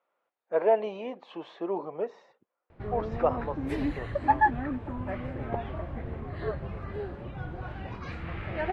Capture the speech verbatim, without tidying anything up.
Rran-iyi-d s usrugmet ur tfehmeḍ tiftilt.